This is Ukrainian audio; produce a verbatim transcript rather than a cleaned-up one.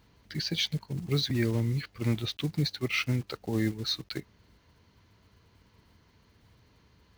Тисячником розвіяла міф про недоступність вершин такої висоти.